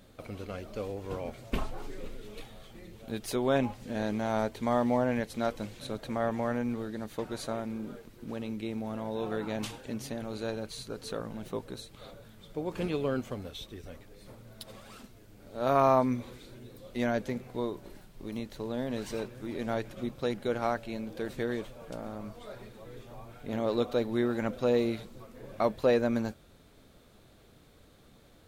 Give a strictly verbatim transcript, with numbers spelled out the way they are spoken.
Happened tonight, though, overall? It's a win, and uh, tomorrow morning it's nothing. So tomorrow morning we're going to focus on winning game one all over again in San Jose. That's that's our only focus. But what can you learn from this, do you think? Um, you know, I think what we need to learn is that we, you know, we played good hockey in the third period. Um, you know, it looked like we were going to play, outplay them in the